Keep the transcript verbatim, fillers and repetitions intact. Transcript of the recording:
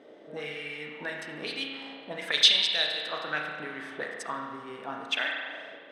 nineteen eighty, and if I change that, it automatically reflects on the on the chart.